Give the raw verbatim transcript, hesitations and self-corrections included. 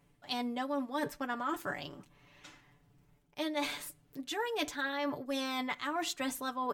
and no one wants what I'm offering. And during a time when our stress level